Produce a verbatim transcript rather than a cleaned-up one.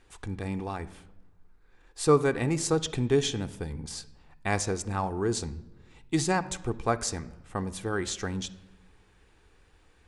of contained life, so that any such condition of things as has now arisen is apt to perplex him from its very strangeness.